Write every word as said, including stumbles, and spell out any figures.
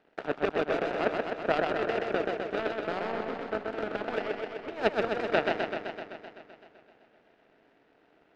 खाद्यपदार्थात